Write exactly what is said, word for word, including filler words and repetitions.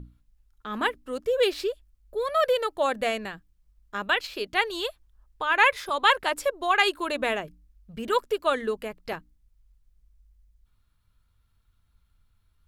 আমার প্রতিবেশী কোনোদিনও কর দেয় না, আবার সেটা নিয়ে পাড়ার সবার কাছে বড়াই করে বেড়ায়। বিরক্তিকর লোক একটা!